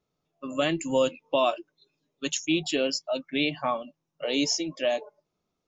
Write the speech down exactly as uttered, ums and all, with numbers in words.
Wentworth Park, which features a greyhound racing track.